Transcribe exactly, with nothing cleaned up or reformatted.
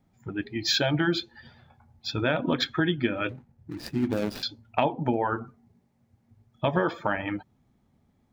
for the descenders. So that looks pretty good. We see this outboard of our frame.